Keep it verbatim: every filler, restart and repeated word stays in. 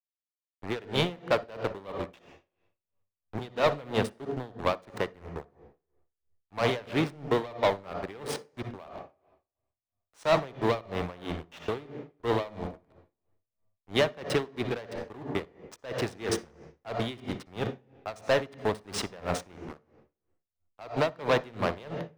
Вернее, когда-то был обычным. Недавно мне стукнул двадцать один год. Моя жизнь была полна грез и планов. Самой главной моей мечтой была музыка. Я хотел играть в группе, стать известным, объездить мир, оставить после себя наследие. Однако в один момент